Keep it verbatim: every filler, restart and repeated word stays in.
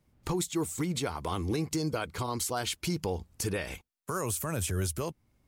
Post your free job on linkedin dot com slash people today. Burrow's furniture is built